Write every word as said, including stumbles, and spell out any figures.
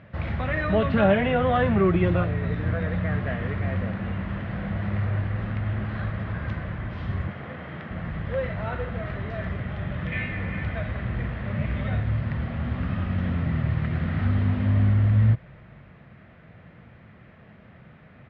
ਮੁੱਛ ਹੈ ਨਹੀਂ ਉਹਨੂੰ ਆਹੀ ਮਰੋੜੀ ਜਾਂਦਾ।